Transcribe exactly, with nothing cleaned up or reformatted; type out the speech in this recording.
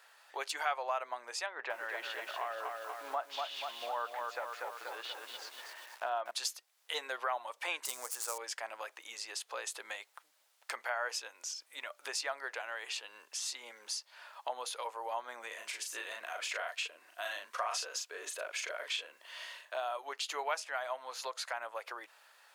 What you have a lot among this younger generation are much, much more conceptual positions, um, just in the realm of painting, which is always kind of like the easiest place to make comparisons. You know, this younger generation seems almost overwhelmingly interested in abstraction and in process-based abstraction, uh, which to a Westerner eye almost looks kind of like a re-